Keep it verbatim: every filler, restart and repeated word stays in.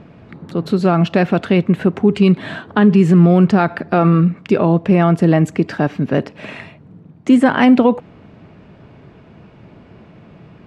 sozusagen stellvertretend für Putin an diesem Montag ähm, die Europäer und Zelensky treffen wird. Dieser Eindruck